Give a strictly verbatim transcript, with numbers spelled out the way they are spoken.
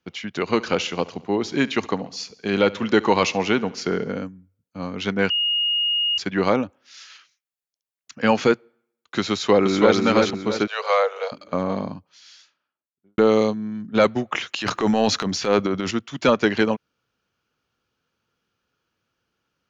Tu te recrashes sur Atropos et tu recommences et là, tout le décor a changé donc c'est, heu, géné cédurale et en fait, que ce soit la génération procédurale, heu, le, mmh, la boucle qui recommence comme ça de de jeu, tout est intégré dans